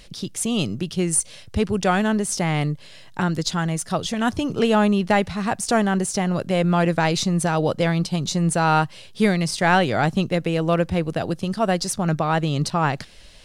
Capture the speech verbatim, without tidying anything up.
kicks in because people don't understand um, the Chinese culture. And I think, Leonie, they perhaps don't understand what their motivations are, what their intentions are here in Australia. I think there'd be a lot of people that would think, oh, they just want to buy the entire